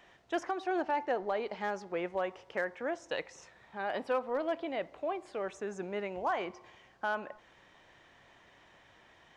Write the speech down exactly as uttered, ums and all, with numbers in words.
just comes from the fact that light has wave-like characteristics. Uh, and so if we're looking at point sources emitting light, um,